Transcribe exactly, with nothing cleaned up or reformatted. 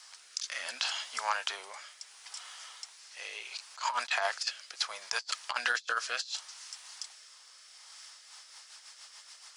And you want to do a contact between this undersurface